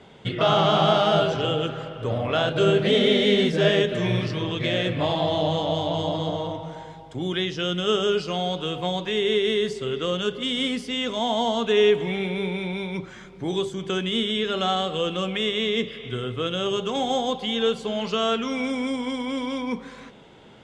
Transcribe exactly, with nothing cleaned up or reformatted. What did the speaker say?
Dont la devise est toujours gaiement. Tous les jeunes gens de Vendée se donnent ici rendez-vous pour soutenir la renommée de veneurs dont ils sont jaloux.